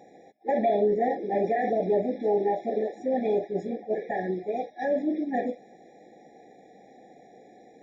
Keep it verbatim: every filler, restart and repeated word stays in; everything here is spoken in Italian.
La band, malgrado abbia avuto una formazione così importante, ha avuto una